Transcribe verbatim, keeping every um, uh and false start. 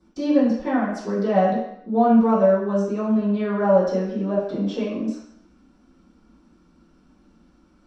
Stephen's parents were dead. One brother was the only near relative he left in chains.